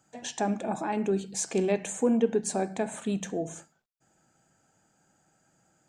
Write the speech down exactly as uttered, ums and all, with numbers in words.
Stammt auch ein durch Skelettfunde bezeugter Friedhof.